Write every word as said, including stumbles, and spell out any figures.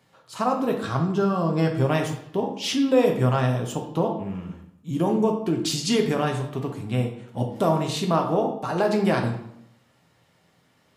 사람들의 감정의 변화의 속도, 신뢰의 변화의 속도, 음. 이런 것들, 지지의 변화의 속도도 굉장히 업다운이 심하고 빨라진 게 아닌